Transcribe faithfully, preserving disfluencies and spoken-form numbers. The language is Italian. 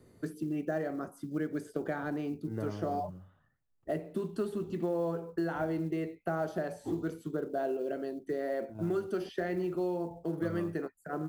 questi militari ammazzi pure questo cane in tutto no. ciò. È tutto su tipo la vendetta, cioè super super bello, veramente eh. molto scenico, ovviamente uh-huh. non sarà